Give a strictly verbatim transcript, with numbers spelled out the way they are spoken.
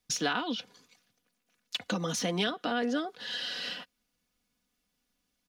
large, comme enseignant, par exemple.